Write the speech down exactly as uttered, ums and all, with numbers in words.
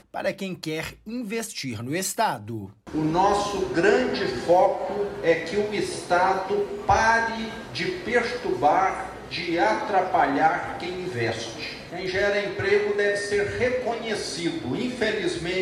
para quem quer investir no Estado. O nosso grande foco é que o Estado pare de perturbar, de atrapalhar quem investe. Quem gera emprego deve ser reconhecido. Infelizmente,